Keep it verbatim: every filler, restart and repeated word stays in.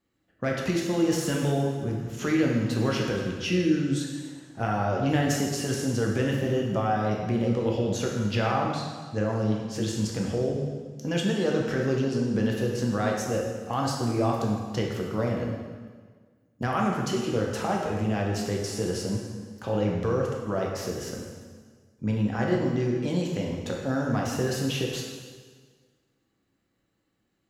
right to peacefully assemble, with freedom to worship as we choose. Uh, United States citizens are benefited by being able to hold certain jobs that only citizens can hold. And there's many other privileges and benefits and rights that honestly we often take for granted. Now, I'm a particular type of United States citizen called a birthright citizen, meaning I didn't do anything to earn my citizenship.